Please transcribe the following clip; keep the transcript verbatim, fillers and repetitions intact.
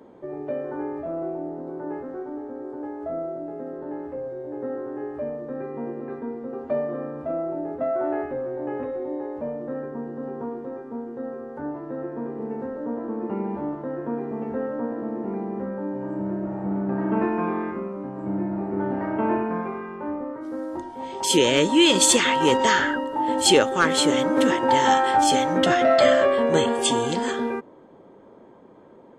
雪越下越大，雪花旋转着旋转着，美极了。